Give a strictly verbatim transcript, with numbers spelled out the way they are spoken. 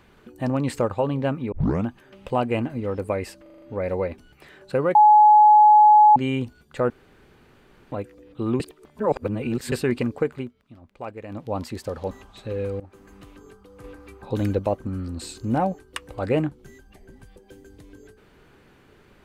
And when you start holding them, you plug in your device right away. So I recommend the charger like loose so you can quickly, you know, plug it in once you start holding. So holding the buttons now, plug in.